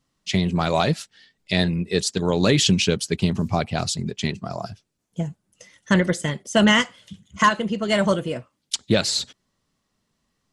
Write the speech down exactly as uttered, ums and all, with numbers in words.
changed my life. And it's the relationships that came from podcasting that changed my life. Yeah, one hundred percent. So Matt, how can people get a hold of you? Yes.